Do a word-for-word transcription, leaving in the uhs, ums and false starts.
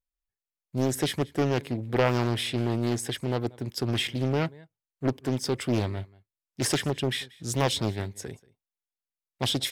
Nie jesteśmy tym, jakie ubrania nosimy, nie jesteśmy nawet tym, co myślimy lub tym, co czujemy. Jesteśmy czymś znacznie więcej. Nasze